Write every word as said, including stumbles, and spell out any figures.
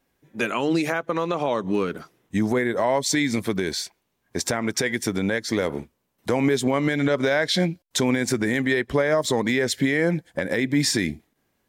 that only happen on the hardwood. You've waited all season for this. It's time to take it to the next level. Don't miss one minute of the action. Tune into the N B A playoffs on E S P N and A B C.